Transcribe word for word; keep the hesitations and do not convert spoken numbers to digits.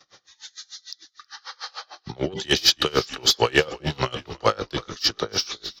Вот я считаю, что своя умная тупая. Ты как считаешь?